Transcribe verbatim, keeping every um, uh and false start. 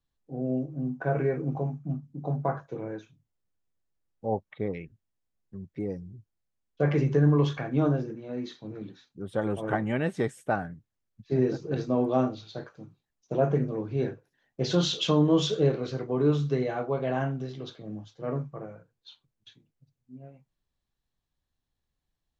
un, un carrier, un, com- un- un compacto de eso. Ok, entiendo. O sea que sí tenemos los cañones de nieve disponibles. O sea, los A ver, cañones ya están. sí, es, snow guns, exacto. Está la tecnología. Esos son unos eh, reservorios de agua grandes los que me mostraron para nieve.